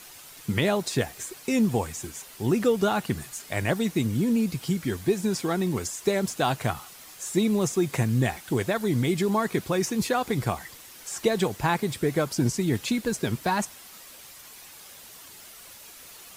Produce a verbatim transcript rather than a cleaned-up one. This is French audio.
Mail checks, invoices, legal documents, and everything you need to keep your business running with Stamps dot com. Seamlessly connect with every major marketplace and shopping cart. Schedule package pickups and see your cheapest and fast